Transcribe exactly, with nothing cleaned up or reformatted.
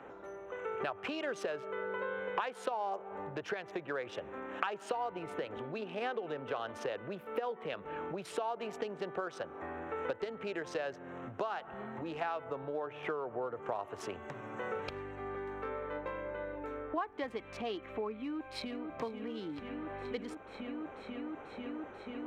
Now, Peter says, I saw the transfiguration. I saw these things. We handled him, John said. We felt him. We saw these things in person. But then Peter says, but we have the more sure word of prophecy. What does it take for you to believe? The dis- to, to, to, to.